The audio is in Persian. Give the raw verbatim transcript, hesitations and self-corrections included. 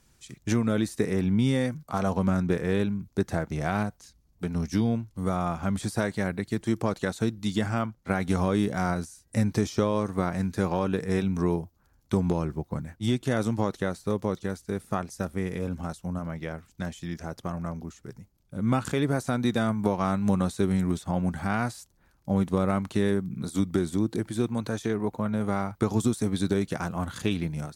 ژورنالیست علمیه، علاقه‌مند به علم، به طبیعت، به نجوم و همیشه سعی کرده که توی پادکست های دیگه هم رگه هایی از انتشار و انتقال علم رو دنبال بکنه. یکی از اون پادکست ها پادکست فلسفه علم هست، اونم اگر نشیدید حتما اونم گوش بدین. من خیلی پسندیدم، واقعا مناسب این روزهامون هست. امیدوارم که زود به زود اپیزود منتشر بکنه و به خصوص اپیزودایی که الان خیلی نیاز